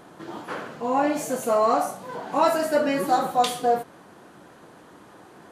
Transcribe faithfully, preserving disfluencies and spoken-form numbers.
oyster sauce. Also, is the best of foster.